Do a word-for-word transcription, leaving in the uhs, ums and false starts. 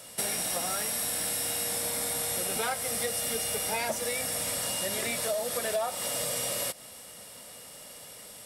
Behind. When the vacuum gets to its capacity, then you need to open it up.